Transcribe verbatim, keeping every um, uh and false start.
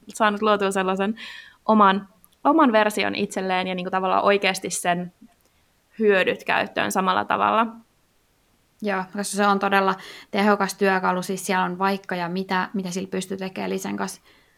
saanut luotua sellaisen oman, oman version itselleen ja niin kuin tavallaan oikeasti sen hyödyt käyttöön samalla tavalla. Joo, koska se on todella tehokas työkalu, siis siellä on vaikka ja mitä, mitä sillä pystyy tekemään, eli sen kanssa